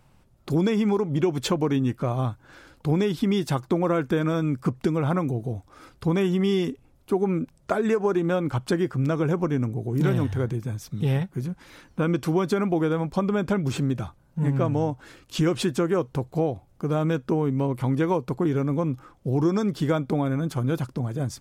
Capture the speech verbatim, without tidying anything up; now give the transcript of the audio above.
돈의 힘으로 밀어붙여버리니까 돈의 힘이 작동을 할 때는 급등을 하는 거고 돈의 힘이 조금 딸려버리면 갑자기 급락을 해버리는 거고 이런 예. 형태가 되지 않습니까? 예. 그죠? 그다음에 두 번째는 보게 되면 펀더멘탈 무시입니다. 그러니까 음. 뭐 기업 실적이 어떻고 그다음에 또 뭐 경제가 어떻고 이러는 건 오르는 기간 동안에는 전혀 작동하지 않습니다.